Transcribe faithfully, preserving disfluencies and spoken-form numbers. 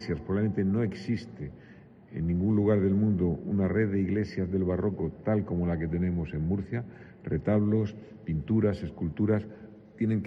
Probablemente no existe en ningún lugar del mundo una red de iglesias del barroco tal como la que tenemos en Murcia. Retablos, pinturas, esculturas, tienen que